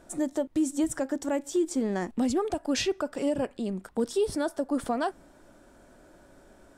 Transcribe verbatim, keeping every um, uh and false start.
Это пиздец как отвратительно. Возьмем такой шип, как Error инк. Вот есть у нас такой фанат.